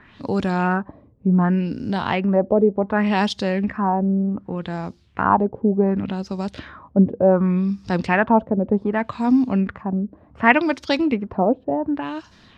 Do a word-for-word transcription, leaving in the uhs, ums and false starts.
oder wie man eine eigene Bodybutter herstellen kann oder Badekugeln oder sowas. Und ähm, beim Kleidertausch kann natürlich jeder kommen und kann Kleidung mitbringen, die getauscht werden darf.